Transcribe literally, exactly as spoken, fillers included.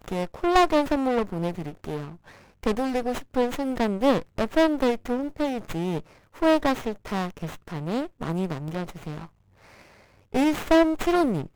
분께 콜라겐 선물로 보내드릴게요. 되돌리고 싶은 순간들 에프엠데이트 홈페이지 후회가 싫다 게시판에 많이 남겨주세요. 일삼칠오 님